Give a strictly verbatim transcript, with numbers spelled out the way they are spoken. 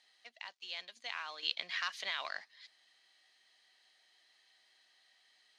At the end of the alley in half an hour.